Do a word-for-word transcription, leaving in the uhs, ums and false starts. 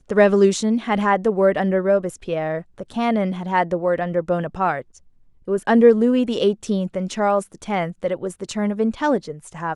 The Revolution had had the word under Robespierre, the Canon had had the word under Bonaparte. It was under Louis the eighteenth and Charles the tenth that it was the turn of intelligence to have